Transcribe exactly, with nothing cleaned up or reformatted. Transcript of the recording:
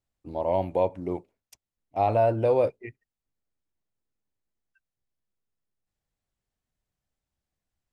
مروان بابلو، على اللي هو ايه.